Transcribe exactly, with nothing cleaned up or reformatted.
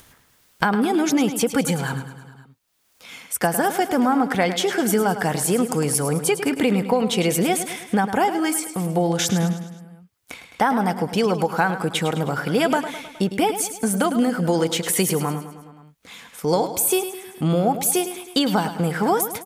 А мне нужно идти по делам». Сказав это, мама-крольчиха взяла корзинку и зонтик и прямиком через лес направилась в булочную. Там она купила буханку черного хлеба и пять сдобных булочек с изюмом. Флопси, Мопси и Ватный хвост